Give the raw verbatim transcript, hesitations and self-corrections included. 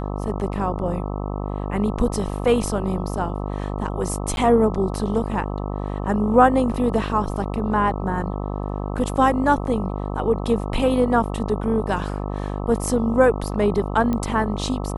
said the cowboy, and he put a face on himself that was terrible to look at, and running through the house like a madman, could find nothing that would give pain enough to the Gruagach but some ropes made of untanned sheep's